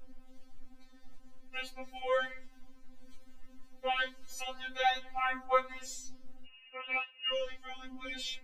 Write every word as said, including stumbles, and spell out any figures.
As before, find something that I witness, but not purely for the wish.